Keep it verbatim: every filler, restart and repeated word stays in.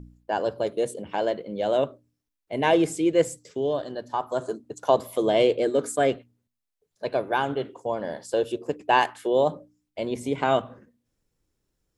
that look like this and highlighted in yellow. And now you see this tool in the top left, it's called fillet. It looks like, like a rounded corner. So if you click that tool and you see how